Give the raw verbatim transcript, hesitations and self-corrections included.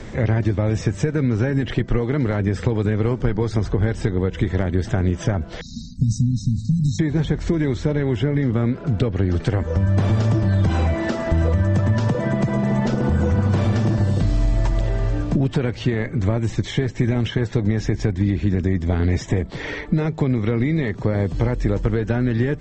Radio dvadeset sedam, zajednički program Radio Slobodna Evropa i bosansko-hercegovačkih radiostanica. Iz našeg studija u Sarajevu želim vam dobro jutro. Utorak je dvadeset šesti dan šestog mjeseca dvije hiljade dvanaeste. Nakon vraline koja je pratila prve dane ljeta,